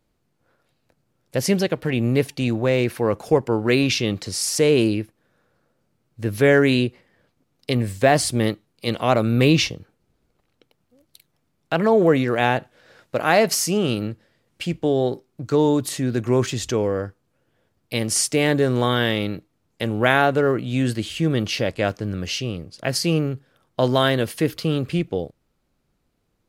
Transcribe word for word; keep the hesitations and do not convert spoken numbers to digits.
That seems like a pretty nifty way for a corporation to save the very investment in automation. I don't know where you're at, but I have seen people go to the grocery store and stand in line and rather use the human checkout than the machines. I've seen a line of fifteen people